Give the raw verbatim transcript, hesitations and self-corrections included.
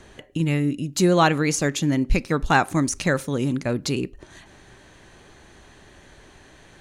You know, you do a lot of research and then pick your platforms carefully and go deep.